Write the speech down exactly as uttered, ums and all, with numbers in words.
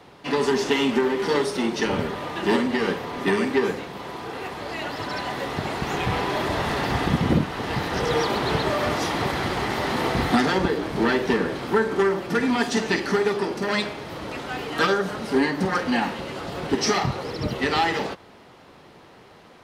Angles are staying very close to each other. Doing good, doing good. Now hold it right there. We're, we're pretty much at the critical point. Irv, very important now. The truck, hit idle.